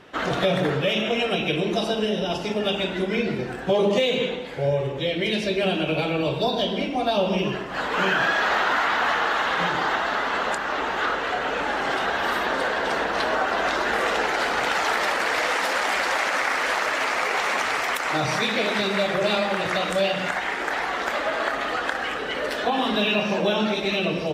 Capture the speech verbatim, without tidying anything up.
Porque fundéis, coño, no hay que nunca ser así con la gente humilde. ¿Por qué? Porque, mire señora, me regaló los dos del mismo lado, mire. mire. Así que no tendré apurado con esta rueda. ¿Cómo andaré los huevos que tienen los